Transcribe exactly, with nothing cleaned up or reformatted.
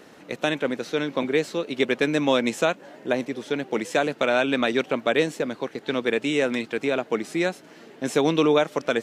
están en tramitación en el Congreso y que pretenden modernizar las instituciones policiales para darle mayor transparencia, mejor gestión operativa y administrativa a las policías. En segundo lugar, fortalecer